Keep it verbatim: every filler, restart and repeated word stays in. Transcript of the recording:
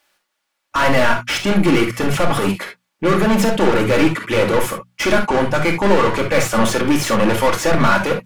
einer stillgelegten Fabrik. L'organizzatore Garik Pledov ci racconta che coloro che prestano servizio nelle forze armate